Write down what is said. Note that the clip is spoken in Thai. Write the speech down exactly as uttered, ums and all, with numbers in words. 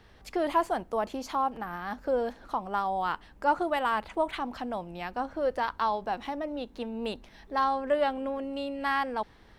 คือถ้าส่วนตัวที่ชอบนะคือของเราอ่ะก็คือเวลาพวกทำขนมเนี้ยก็คือจะเอาแบบให้มันมีกิมมิคเล่าเรื่องนู่นนี่นั่นแล้ว